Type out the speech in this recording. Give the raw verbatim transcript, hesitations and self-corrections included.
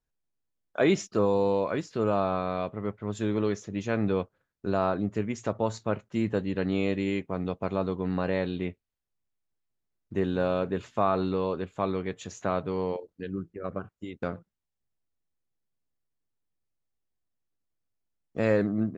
Hai visto, hai visto la, proprio a proposito di quello che stai dicendo, la- l'intervista post partita di Ranieri quando ha parlato con Marelli del, del fallo, del fallo che c'è stato nell'ultima partita? Eh,